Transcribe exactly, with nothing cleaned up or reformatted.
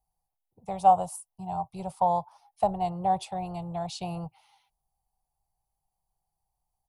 there's all this, you know, beautiful feminine nurturing and nourishing